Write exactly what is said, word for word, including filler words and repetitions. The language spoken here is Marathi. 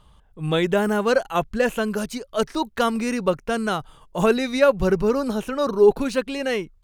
मैदानावर आपल्या संघाची अचूक कामगिरी बघताना ऑलिव्हाया भरभरून हसणं रोखू शकली नाही.